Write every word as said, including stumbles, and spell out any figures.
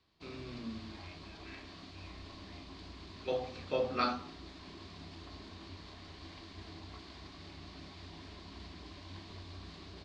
อืมพบพบรัก